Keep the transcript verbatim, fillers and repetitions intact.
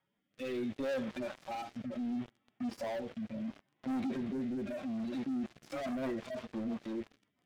a dev that button installed, and then you get a good bit of that, and you can start more effectively.